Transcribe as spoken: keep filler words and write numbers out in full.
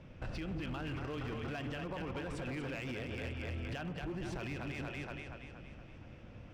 de mal rollo, en plan, ya no va a volver a salir de ahí, ¿eh? Ya no puede salir, salir, salir, salir.